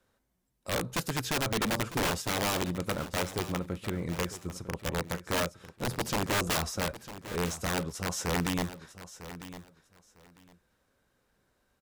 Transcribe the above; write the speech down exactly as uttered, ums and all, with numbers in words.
Přestože třeba ta výroba trošku nasává, vidíme ten Empire State Manufacturing Index, ten se propadl, tak ten spotřebitel zdá se je stále docela silný.